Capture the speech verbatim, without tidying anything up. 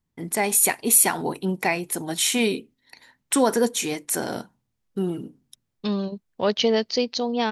嗯，再想一想我应该怎么去做这个抉择。嗯。嗯，我觉得最重要